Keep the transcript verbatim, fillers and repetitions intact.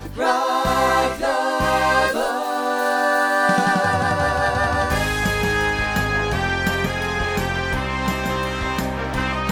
Rock Lover.